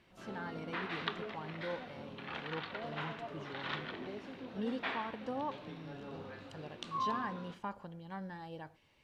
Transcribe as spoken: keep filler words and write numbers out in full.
Era evidente quando, ehm, ero ero molto più giovane. Mi ricordo, mhmm, allora già anni fa quando mia nonna era